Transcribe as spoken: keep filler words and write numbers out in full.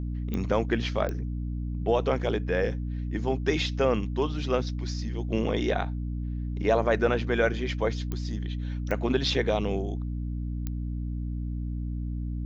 Então o que eles fazem? Botam aquela ideia e vão testando todos os lances possíveis com uma I A. E ela vai dando as melhores respostas possíveis. Para quando ele chegar no